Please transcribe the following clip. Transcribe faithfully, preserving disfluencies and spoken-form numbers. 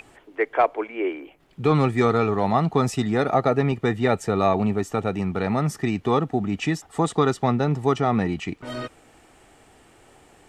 de capul ei. Domnul Viorel Roman, consilier, academic pe viață la Universitatea din Bremen, scriitor, publicist, fost corespondent Vocea Americii.